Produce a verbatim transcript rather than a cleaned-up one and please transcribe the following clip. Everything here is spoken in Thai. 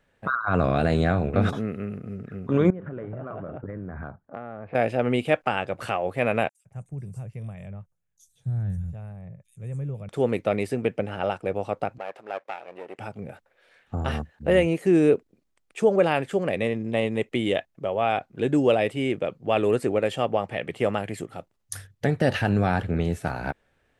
ป่าเหรออะไรเงี้ยผมก็ อืมอืมอืมอืมอืม มันไม่มีทะเลให้เราแบบเล่นนะครับอ่าใช่ใช่มันมีแค่ป่ากับเขาแค่นั้นอะถ้าพูดถึงภาคเชียงใหม่อะเนาะใช่ครับใช่แล้วยังไม่รวมกันท่วมอีกตอนนี้ซึ่งเป็นปัญหาหลักเลยเพราะเขาตัดไม้ทำลายป่ากันเยอะที่ภาคเหนืออ๋อ่ะแล้วอย่างอนี้คือช่วงเวลาช่วงไหนในในในปีอะแบบว่าฤดูอะไรที่แบบวาโลรู้สึกว่าจะชอบวางแผนไปเที่ยวมากที่สุดครับตั้งแต่ธันวาถึงเมษา